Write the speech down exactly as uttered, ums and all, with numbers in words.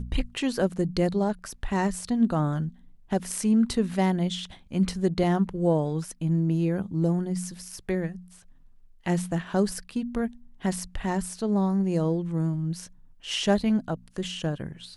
Pictures of the deadlocks past and gone have seemed to vanish into the damp walls in mere lowness of spirits, as the housekeeper has passed along the old rooms, shutting up the shutters.